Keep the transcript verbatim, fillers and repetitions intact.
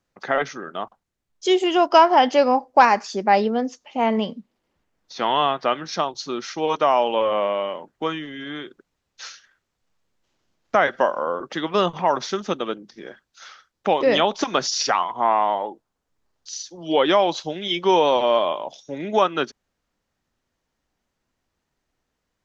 开始呢？继续就刚才这个话题吧，events planning。行啊，咱们上次说到了关于带本儿这个问号的身份的问题。不，你对，要这么想哈，我要从一个宏观的